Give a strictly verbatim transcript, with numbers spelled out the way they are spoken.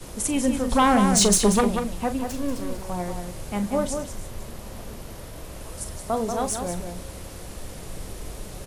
The season for plowing is just beginning. Heavy teams are required, and horses, as well as elsewhere.